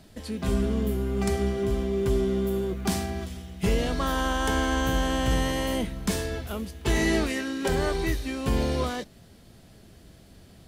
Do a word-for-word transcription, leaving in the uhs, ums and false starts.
To do. Hear my, I'm still in love with you.